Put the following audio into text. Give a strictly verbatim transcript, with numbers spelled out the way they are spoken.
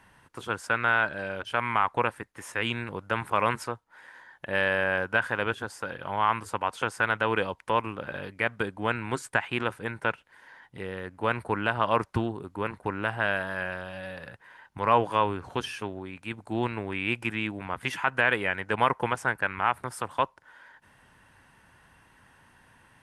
ستاشر سنة، آه، شمع كرة في التسعين قدام فرنسا. آه، دخل يا باشا، الس- هو عنده سبعتاشر سنة، دوري أبطال، آه، جاب أجوان مستحيلة في إنتر. آه، أجوان كلها ار اتنين، أجوان كلها آه، مراوغة، ويخش ويجيب جون ويجري، وما فيش حد عارف. يعني دي ماركو مثلا كان معاه في نفس الخط.